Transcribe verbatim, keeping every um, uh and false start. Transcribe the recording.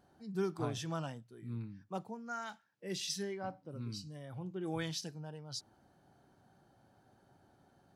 努力を惜しまないという、はい、まあ、こんな姿勢があったらですね、うん、本当に応援したくなります。